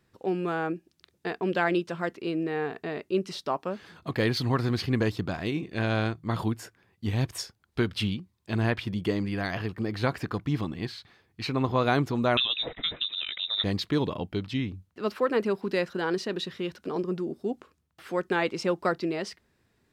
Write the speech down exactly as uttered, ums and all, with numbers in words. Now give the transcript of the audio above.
om, uh, uh, om daar niet te hard in, uh, uh, in te stappen. Oké, okay, dus dan hoort het er misschien een beetje bij. Uh, maar goed, je hebt P U B G en dan heb je die game die daar eigenlijk een exacte kopie van is. Is er dan nog wel ruimte om daar... Jij speelde al P U B G. Wat Fortnite heel goed heeft gedaan is, ze hebben zich gericht op een andere doelgroep. Fortnite is heel cartoonesk.